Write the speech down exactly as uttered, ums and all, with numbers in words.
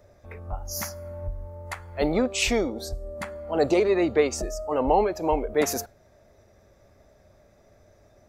us. And you choose on a day-to-day basis, on a moment-to-moment basis,